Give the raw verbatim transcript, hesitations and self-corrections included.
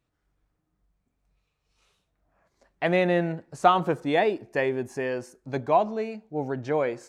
And then in Psalm fifty-eight, David says, "The godly will rejoice